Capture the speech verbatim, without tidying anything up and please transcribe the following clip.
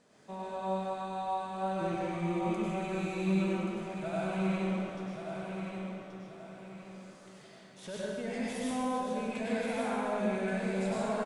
سبح اسم ربك